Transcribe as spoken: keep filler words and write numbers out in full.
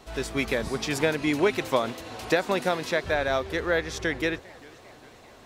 this weekend, which is going to be wicked fun. Definitely come and check that out. Get registered, get a